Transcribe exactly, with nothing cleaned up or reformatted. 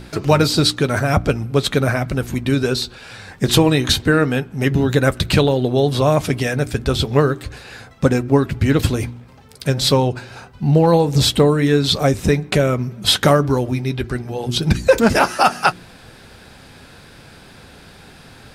What is this going to happen? What's going to happen if we do this? It's only an experiment. Maybe we're going to have to kill all the wolves off again if it doesn't work, but it worked beautifully. And so, moral of the story is, I think um, Scarborough, we need to bring wolves in.